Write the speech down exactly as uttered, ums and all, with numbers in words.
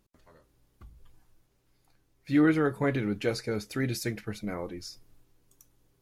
Viewers are acquainted with Jesco's three distinct personalities.